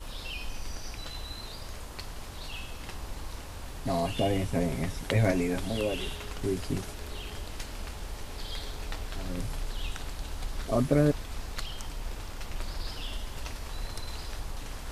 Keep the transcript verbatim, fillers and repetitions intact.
No, está bien, está bien, es, es válido, es muy válido. Sí, sí. A ver. Otra